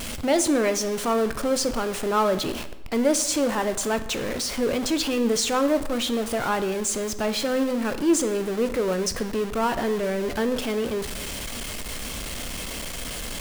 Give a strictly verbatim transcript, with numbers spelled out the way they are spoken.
Mesmerism followed close upon phrenology, and this too had its lecturers, who entertained the stronger portion of their audiences by showing them how easily the weaker ones could be brought under an uncanny influence.